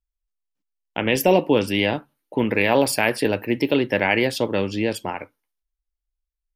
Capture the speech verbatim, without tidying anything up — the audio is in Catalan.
A més de la poesia, conreà l'assaig i la crítica literària sobre Ausiàs Marc.